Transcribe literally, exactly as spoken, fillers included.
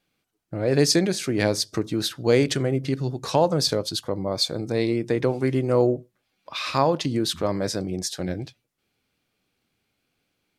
Right? This industry has produced way too many people who call themselves a Scrum Master, and they, they don't really know how to use Scrum as a means to an end.